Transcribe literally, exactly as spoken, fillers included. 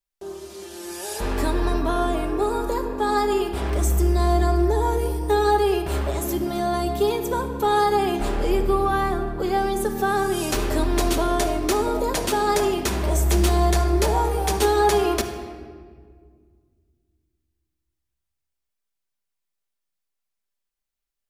Come on boy, move that body, cause tonight I'm naughty, naughty. Dance with me like it's my party. We go wild, we are in safari. Come on boy, move that body, cause tonight I'm naughty, naughty.